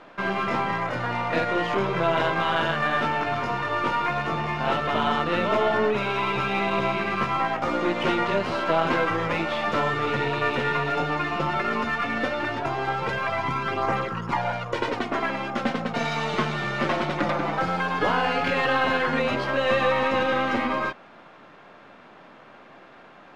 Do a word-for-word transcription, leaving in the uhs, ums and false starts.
Echo through my mind of my memories, with dreams just out of reach for me. Why can't I reach them?